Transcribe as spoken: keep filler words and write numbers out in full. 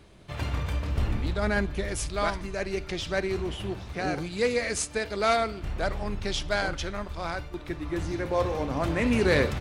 میدانند که اسلام وقتی در یک کشوری رسوخ کرد، روحیه استقلال در اون کشور چنان خواهد بود که دیگه زیر بار اونها نمیره.